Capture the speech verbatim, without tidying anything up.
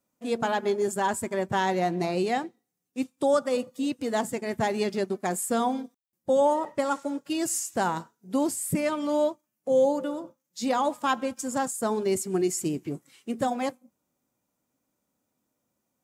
Aqui parabenizar a secretária Neia e toda a equipe da Secretaria de Educação por, pela conquista do selo ouro de alfabetização nesse município. Então, é